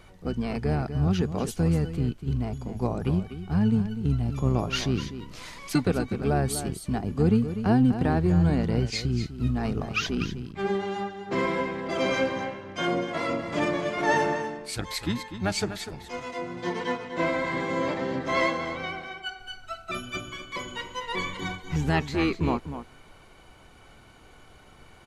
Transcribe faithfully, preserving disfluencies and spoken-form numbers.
Od njega može postojati i neko gori, ali i neko lošiji. Superlativ glasi najgori, ali pravilno je reći i najlošiji. Srpski na srpskom. Znači, mo...